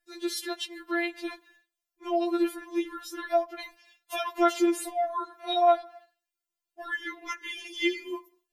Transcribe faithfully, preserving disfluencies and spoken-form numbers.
then just stretching your brain to know all the different levers that are happening. Final question for uh, where you would be you